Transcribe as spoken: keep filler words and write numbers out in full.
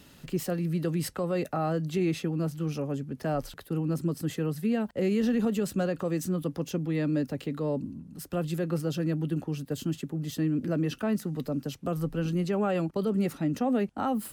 takiej sali widowiskowej, a dzieje się u nas dużo, choćby teatr, który u nas mocno się rozwija. Jeżeli chodzi o Smerekowiec, no to potrzebujemy takiego z prawdziwego zdarzenia budynku użyteczności publicznej dla mieszkańców, bo tam też bardzo prężnie działają. Podobnie w Hańczowej, a w